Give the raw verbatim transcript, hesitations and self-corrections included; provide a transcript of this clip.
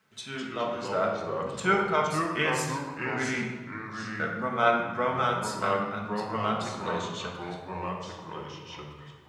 Two lovers there. Two of Cups is really roman romance and, and romantic relationship.